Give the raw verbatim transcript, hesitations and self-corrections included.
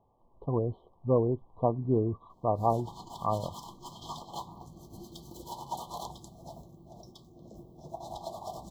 tywyll, fywyd, cefndiwch, barhaus, ail.